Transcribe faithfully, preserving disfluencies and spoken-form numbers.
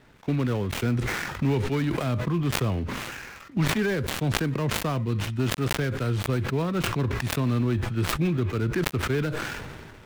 como Neocentro, no apoio à produção. Os diretos são sempre aos sábados, das dezassete às dezoito horas, com repetição na noite da segunda para terça-feira,